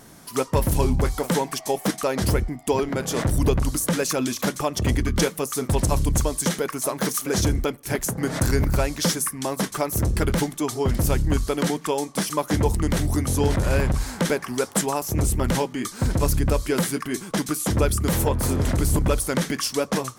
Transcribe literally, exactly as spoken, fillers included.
Rapper voll wacker Front, ich brauch für deinen Track einen Dolmetscher. Bruder, du bist lächerlich, kein Punch gegen den Jefferson. Trotz achtundzwanzig Battles, Angriffsfläche in deinem Text mit drin. Reingeschissen, Mann, so kannst du keine Punkte holen. Zeig mir deine Mutter und ich mach ihr noch nen Hurensohn, ey. Battle Rap zu hassen ist mein Hobby. Was geht ab, ja Sippi? Du bist und bleibst ne Fotze, du bist und bleibst ein Bitch-Rapper.